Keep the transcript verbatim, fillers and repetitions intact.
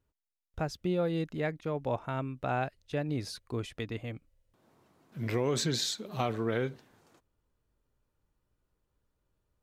پس بیایید یک جا با هم به جنیس گوش بدهیم. Roses are red.